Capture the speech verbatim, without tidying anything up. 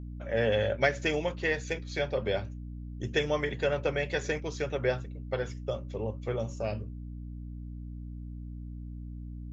É, mas tem uma que é cem por cento aberta. E tem uma americana também que é cem por cento aberta, que parece que tá, foi lançada.